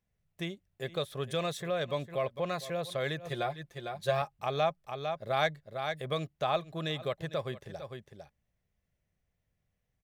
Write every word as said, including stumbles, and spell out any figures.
ତି ଏକ ସୃଜନଶୀଳ ଏବଂ କଳ୍ପନାଶୀଳ ଶୈଳୀ ଥିଲା ଯାହା ଆଲାପ୍, ରାଗ୍ ଏବଂ ତାଲ୍‌କୁ ନେଇ ଗଠିତ ହୋଇଥିଲା ।